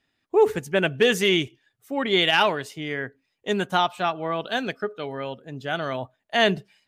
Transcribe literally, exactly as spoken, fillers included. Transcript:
Whew, it's been a busy forty-eight hours here in the Top Shot world and the crypto world in general. And